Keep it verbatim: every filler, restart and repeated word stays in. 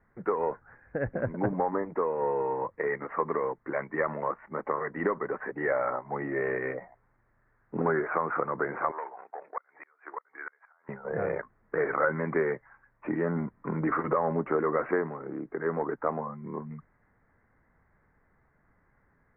En ningún momento eh, nosotros planteamos nuestro retiro, pero sería muy de muy de sonso no pensarlo con, con cuarenta y dos y cuarenta y tres años. Eh, eh, realmente, si bien disfrutamos mucho de lo que hacemos y creemos que estamos en un